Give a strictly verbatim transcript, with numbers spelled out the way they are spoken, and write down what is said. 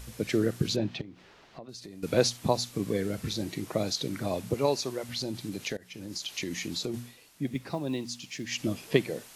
but you're representing, obviously in the best possible way, representing Christ and God, but also representing the church and institution. So you become an institutional figure.